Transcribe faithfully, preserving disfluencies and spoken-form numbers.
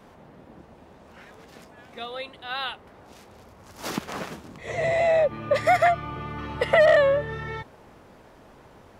Going up.